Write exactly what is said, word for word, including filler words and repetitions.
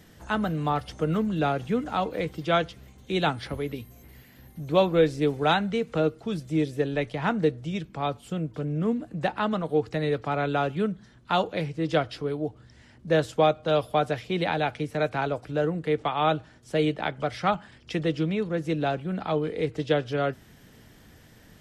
امن مارچ په نوم لاریون او احتجاج اعلان شوی دی. دوه ورځې وړاندې په کوز دیر ضلع کې هم د دیر پاتسون په نوم د امن غوښتنې لپاره لاریون او احتجاج شوی وو. د سوات خوازخیل علاقې سره تعلق لرونکي فعال سید اکبر شاه چې د جمعې ورځې لاریون او احتجاج